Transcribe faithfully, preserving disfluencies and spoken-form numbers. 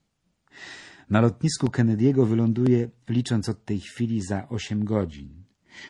Na lotnisku Kennedy'ego wyląduje, licząc od tej chwili, za osiem godzin.